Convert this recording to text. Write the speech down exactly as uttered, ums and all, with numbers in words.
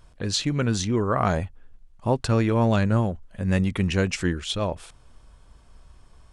As human as you or I, I'll tell you all I know, and then you can judge for yourself.